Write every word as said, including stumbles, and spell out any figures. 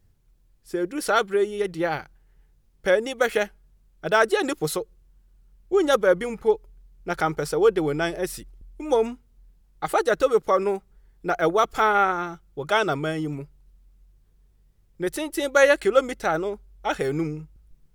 sɛ edu saa bere yi deɛ a paani bɛhwɛ adagye nni po so wonya baabi mpo na kampɛ sɛ wode wo nan asi mmom Afagyato bepɔ no na ɛwa paa wɔ Ghana man yi mu ne tenten bɛyɛ kilomita no ahanum